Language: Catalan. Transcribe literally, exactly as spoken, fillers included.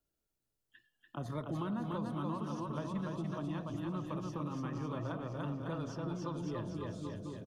Es recomana que els menors vagin acompanyats d'una persona major d'edat en cadascun dels viatges.